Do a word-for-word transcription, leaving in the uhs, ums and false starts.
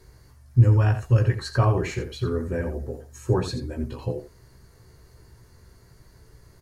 No athletic scholarships are available, forcing them to hold.